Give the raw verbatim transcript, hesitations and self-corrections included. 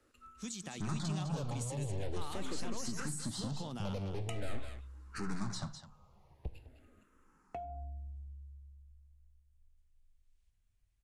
藤田雄一がお送りするハーイシャローシスのコーナー。